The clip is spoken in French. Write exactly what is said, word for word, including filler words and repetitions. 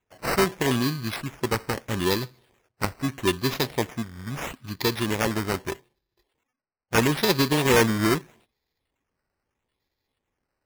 treize formules du chiffre d'affaires annuel, article deux cent trente-huit bis du Code général des impôts. En échange de dons réalisés,